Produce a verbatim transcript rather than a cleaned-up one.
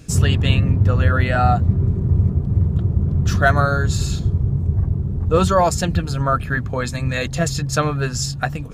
sleeping, deliria, tremors. Those are all symptoms of mercury poisoning. They tested some of his, I think,